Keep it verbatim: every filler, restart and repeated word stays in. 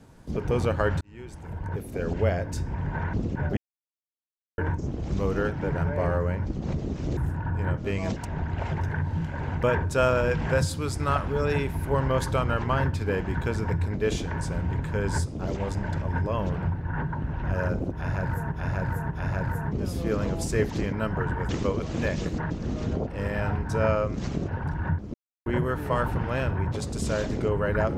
But those are hard to use if they're wet. We the motor that I'm borrowing, you know, being in. But uh, this was not really foremost on our mind today because of the conditions and because I wasn't alone. Uh, I had I had I had this feeling of safety in numbers with but with Nick, and um, we were far from land. We just decided to go right out